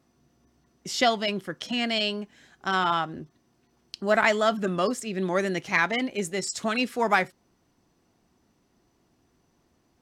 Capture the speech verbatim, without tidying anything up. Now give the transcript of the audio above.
shelving for canning. Um, what I love the most, even more than the cabin, is this twenty-four by